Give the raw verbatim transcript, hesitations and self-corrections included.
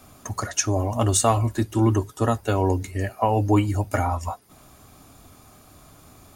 Pokračoval a dosáhl titulu doktora teologie a obojího práva.